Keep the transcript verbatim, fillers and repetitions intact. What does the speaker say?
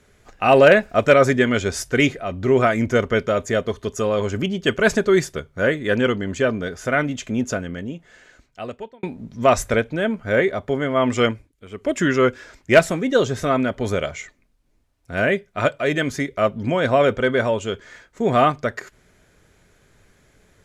Ale, a teraz ideme, že strih a druhá interpretácia tohto celého, že vidíte presne to isté, hej, ja nerobím žiadne srandičky, nič sa nemení, ale potom vás stretnem, hej, a poviem vám, že, že počuj, že ja som videl, že sa na mňa pozeráš, hej, a, a idem si, a v mojej hlave prebiehal, že fúha, tak